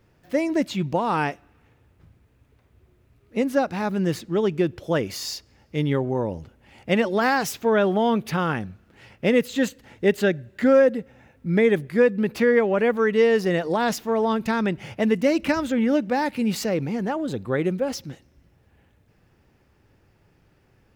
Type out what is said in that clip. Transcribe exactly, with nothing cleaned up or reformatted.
thing that you bought ends up having this really good place in your world. And it lasts for a long time. And it's just, it's a good, made of good material, whatever it is, and it lasts for a long time. And, and the day comes when you look back and you say, man, that was a great investment.